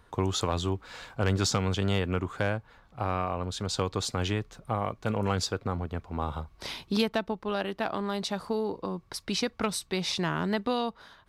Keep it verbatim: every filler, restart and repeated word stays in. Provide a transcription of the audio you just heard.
úkolů svazu. A není to samozřejmě jednoduché, ale musíme se o to snažit a ten online svět nám hodně pomáhá. Je ta popularita online šachu spíše prospěšná, nebo